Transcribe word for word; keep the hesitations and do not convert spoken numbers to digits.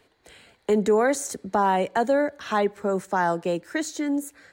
Endorsed by other high-profile gay Christians